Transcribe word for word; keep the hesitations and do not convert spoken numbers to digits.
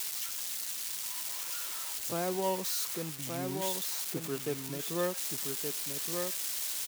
Firewalls can be Firewalls used to protect network to protect network